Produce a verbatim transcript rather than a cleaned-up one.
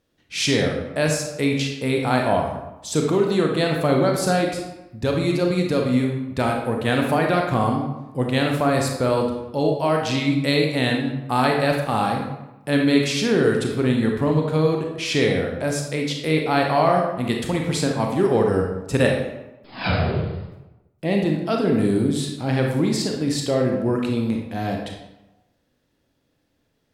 Shair, S H A I R. So go to the Organifi website, w w w dot organifi dot com. Organifi is spelled O R G A N I F I. And make sure to put in your promo code SHAIR, S H A I R, and get twenty percent off your order today. And in other news, I have recently started working at